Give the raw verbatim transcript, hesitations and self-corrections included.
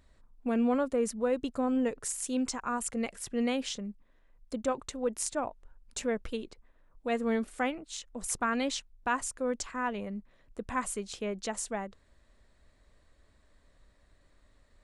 When one of those woebegone looks seemed to ask an explanation, the doctor would stop, to repeat, whether in French or Spanish, Basque or Italian, the passage he had just read.